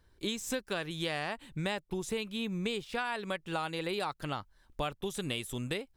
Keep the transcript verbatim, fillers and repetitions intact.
इस करियै में तुसें गी म्हेशा हैलमट लाने लेई आखनां पर तुस नेईं सुनदे।